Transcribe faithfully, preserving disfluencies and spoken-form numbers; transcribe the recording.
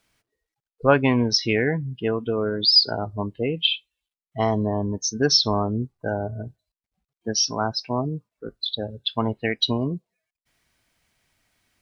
plugins here, Gildor's uh, homepage, and then it's this one, the this last one for uh, twenty thirteen.